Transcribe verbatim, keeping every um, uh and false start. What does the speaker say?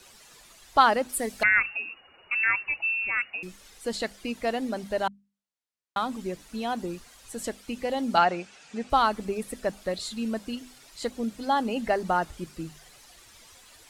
ਭਾਰਤ ਸਰਕਾਰ ਸਸ਼ਕਤੀਕਰਨ ਮੰਤਰਾਲਾ ਵਿਅਕਤੀਆਂ ਦੇ ਸਸ਼ਕਤੀਕਰਨ ਬਾਰੇ ਵਿਭਾਗ ਦੇ ਸਕੱਤਰ ਸ਼੍ਰੀਮਤੀ ਸ਼ਕੁੰਤਲਾ ਨੇ ਗੱਲਬਾਤ ਕੀਤੀ।